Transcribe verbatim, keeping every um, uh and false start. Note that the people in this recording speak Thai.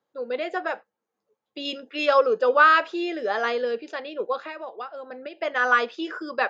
หนูไม่ได้จะแบบปีนเกลียวหรือจะว่าพี่หรืออะไรเลยพี่ซันนี่หนูก็แค่บอกว่าเออมันไม่เป็นอะไรพี่คือแบบ